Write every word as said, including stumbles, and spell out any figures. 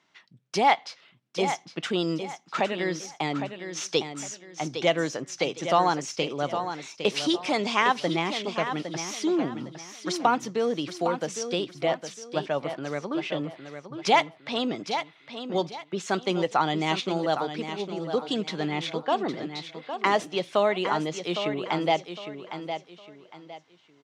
Debt, debt is between debt creditors between and creditors states and, and states. debtors and states. It's all on a state level. On a state if level. he can have if the national government the assume government responsibility for the state debts left over from the revolution, debt payment debt payment will be something that's on a national level. People will be looking to the national government as the authority on this issue and that issue and that issue and that issue.